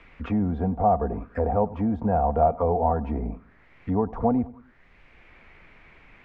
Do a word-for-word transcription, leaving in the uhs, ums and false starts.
Jews in Poverty at help jews now dot org. Your twenty